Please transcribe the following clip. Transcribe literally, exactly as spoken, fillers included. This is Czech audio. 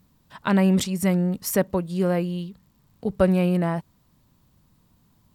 a na jejím řízení se podílejí úplně jiné.